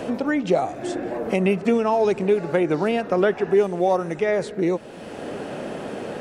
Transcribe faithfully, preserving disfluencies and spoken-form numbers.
and three jobs. And he's doing all they can do to pay the rent, the electric bill, and the water and the gas bill.